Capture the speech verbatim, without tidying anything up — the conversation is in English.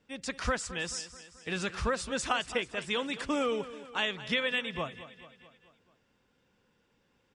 to Christmas. It is a Christmas hot take. That's the only clue I have given anybody.